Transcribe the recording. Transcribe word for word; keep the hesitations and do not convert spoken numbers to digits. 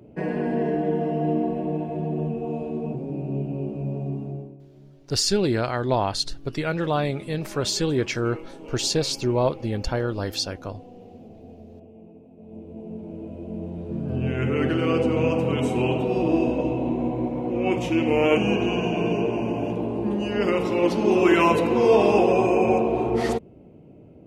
The cilia are lost, but the underlying infraciliature persists throughout the entire life cycle.